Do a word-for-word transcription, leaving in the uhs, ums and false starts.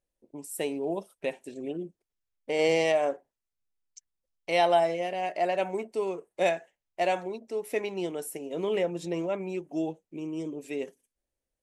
um senhor perto de mim, eh, ela era ela era muito é, era muito feminino, assim, eu não lembro de nenhum amigo menino ver.